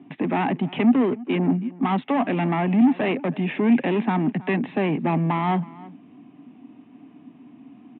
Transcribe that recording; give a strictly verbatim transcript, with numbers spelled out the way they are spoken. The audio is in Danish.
det var, at de kæmpede en meget stor eller en meget lille sag, og de følte alle sammen, at den sag var meget